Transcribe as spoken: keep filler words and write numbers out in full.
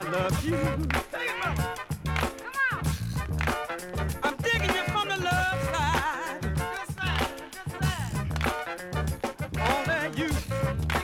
love you. Take it, brother. Come on. I'm digging you from the love side. Good side, good side. Only you.